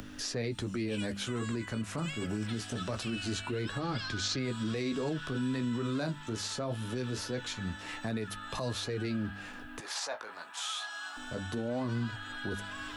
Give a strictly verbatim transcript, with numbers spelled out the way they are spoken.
Say to be inexorably confronted with Mister Butteridge's great heart, to see it laid open in relentless self-vivisection and its pulsating decepiments, adorned with